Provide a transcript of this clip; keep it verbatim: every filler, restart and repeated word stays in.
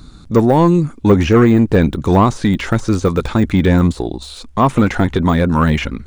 The long, luxuriant and glossy tresses of the Typee damsels often attracted my admiration.